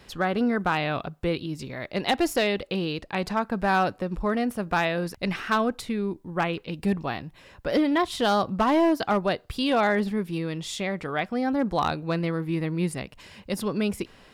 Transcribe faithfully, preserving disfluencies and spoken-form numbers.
It's writing your bio a bit easier. In episode eight, I talk about the importance of bios and how to write a good one. But in a nutshell, bios are what P Rs review and share directly on their blog when they review their music. It's what makes it